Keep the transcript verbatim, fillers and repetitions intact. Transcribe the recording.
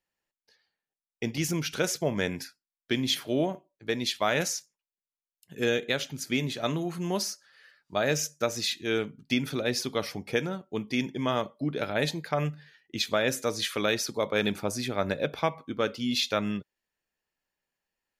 In diesem Stressmoment bin ich froh, wenn ich weiß, äh, erstens, wen ich anrufen muss, weiß, dass ich äh, den vielleicht sogar schon kenne und den immer gut erreichen kann. Ich weiß, dass ich vielleicht sogar bei dem Versicherer eine App habe, über die ich dann